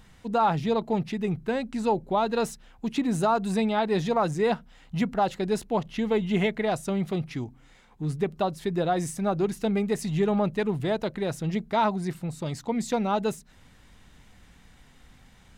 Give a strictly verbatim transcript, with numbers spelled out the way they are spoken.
o da argila contida em tanques ou quadras utilizados em áreas de lazer, de prática desportiva e de recreação infantil. Os deputados federais e senadores também decidiram manter o veto à criação de cargos e funções comissionadas